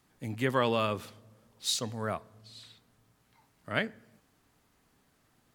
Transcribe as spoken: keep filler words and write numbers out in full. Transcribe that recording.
and give our love somewhere else. All right?